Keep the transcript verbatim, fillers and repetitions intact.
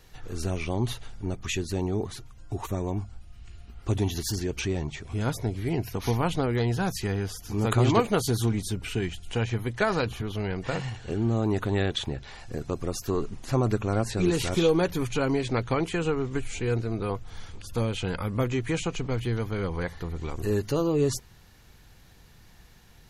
zarząd na posiedzeniu z uchwałą podjąć decyzję o przyjęciu. Jasny gwint, to poważna organizacja jest. No tak każdy... nie można sobie z ulicy przyjść. Trzeba się wykazać, rozumiem, tak? No niekoniecznie. Po prostu sama deklaracja... Ileś wystarczy. kilometrów trzeba mieć na koncie, żeby być przyjętym do stowarzyszenia? Ale bardziej pieszo czy bardziej rowerowo? Jak to wygląda? To jest